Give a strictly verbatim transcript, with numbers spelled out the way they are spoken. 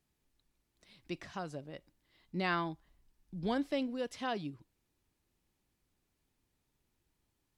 because of it. Now, one thing we'll tell you,